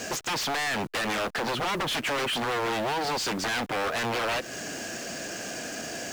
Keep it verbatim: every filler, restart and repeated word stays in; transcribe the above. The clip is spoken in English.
this man, Daniel, because it's one of those situations where we use this example and you're like,